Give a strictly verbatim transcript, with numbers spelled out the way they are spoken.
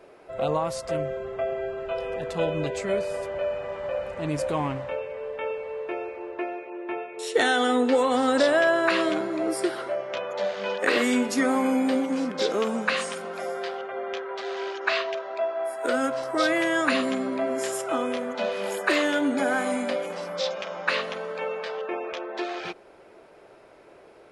I lost him. I told him the truth, and he's gone. Shallow waters, age-old ghosts, footprints of their life.